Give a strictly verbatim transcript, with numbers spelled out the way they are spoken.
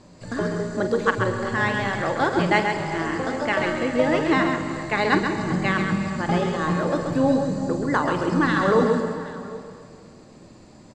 Mình thu hoạch được hai rổ ớt này đây, à, ớt cay thế giới ha, cay lắm, cam. Và đây là rổ ớt chuông đủ loại đủ màu luôn.